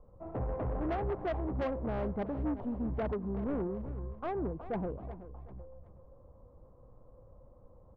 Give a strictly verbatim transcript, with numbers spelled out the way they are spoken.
The ninety-seven point nine W G B W News, I'm Lisa Hale.